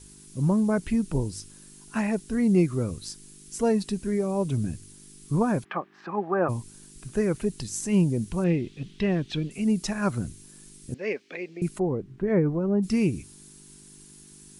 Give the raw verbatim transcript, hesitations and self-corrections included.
Among my pupils, I have three Negroes, slaves to three aldermen, who I have taught so well that they are fit to sing and play and dance or in any tavern, and they have paid me for it very well indeed.